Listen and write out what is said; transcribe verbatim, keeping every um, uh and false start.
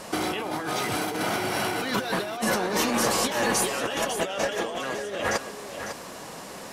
It'll hurt you. Leave that down. It's delicious. Yeah, they hold up. They hold up.